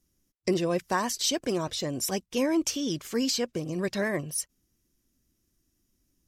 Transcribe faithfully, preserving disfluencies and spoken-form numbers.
Enjoy fast shipping options like guaranteed free shipping and returns.